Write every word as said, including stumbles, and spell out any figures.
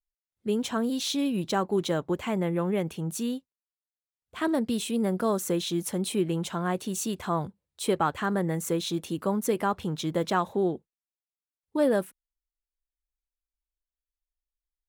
临床医师与照顾者不太能容忍停机，他们必须能够随时存取临床 I T 系统，确保他们能随时提供最高品质的照护。为了